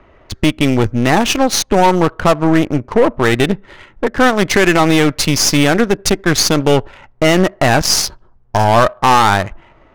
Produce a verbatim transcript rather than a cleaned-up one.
Speaking with National Storm Recovery Incorporated, they're currently traded on the O T C under the ticker symbol N S R I.